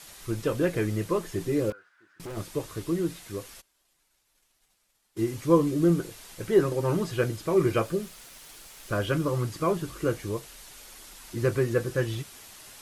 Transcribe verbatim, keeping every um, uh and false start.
faut se dire bien qu'à une époque, c'était, euh, c'était un sport très connu aussi, tu vois. Et tu vois, ou même, et puis les endroits dans le monde, c'est jamais disparu. Le Japon, ça a jamais vraiment disparu ce truc-là, tu vois. Ils appellent, ils appellent ça J.